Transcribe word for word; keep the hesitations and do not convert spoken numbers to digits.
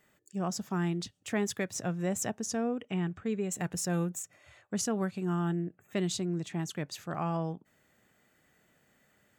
You'll also find transcripts of this episode and previous episodes. We're still working on finishing the transcripts for all